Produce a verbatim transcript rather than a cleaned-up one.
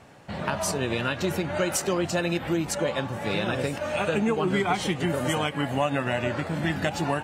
Absolutely, and I do think great storytelling, it breeds great empathy, and I think that and you know, we actually do feel like we've won already because we've got to work